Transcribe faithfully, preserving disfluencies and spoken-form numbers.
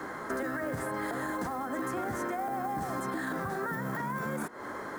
to rest all the tear stains on my face.